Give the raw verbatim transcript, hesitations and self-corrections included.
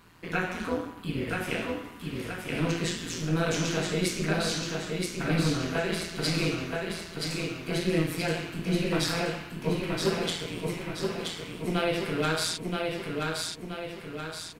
práctico y de gracia, y de gracia. Digamos que es una de sus características, sus características fundamentales, así que, así que, que es vivencial y tiene que pasar, y tiene que pasar la experiencia, pasar la experiencia. Una vez que lo has, una vez que lo has, una vez que lo has.